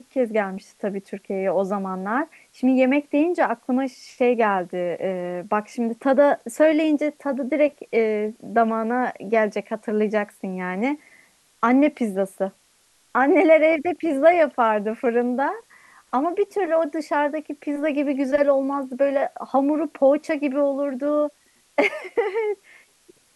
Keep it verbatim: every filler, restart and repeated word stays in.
İlk kez gelmişti tabii Türkiye'ye o zamanlar. Şimdi yemek deyince aklıma şey geldi. Ee, bak şimdi tadı söyleyince tadı direkt e, damağına gelecek, hatırlayacaksın yani. Anne pizzası. Anneler evde pizza yapardı fırında. Ama bir türlü o dışarıdaki pizza gibi güzel olmazdı. Böyle hamuru poğaça gibi olurdu.